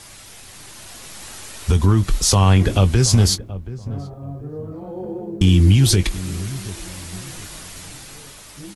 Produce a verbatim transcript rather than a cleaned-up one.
The group signed a business e-music